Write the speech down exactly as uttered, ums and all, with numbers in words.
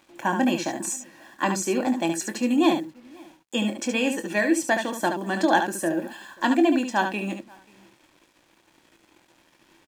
combinations. I'm Sue, and thanks for tuning in. In today's very special supplemental episode, I'm going to be talking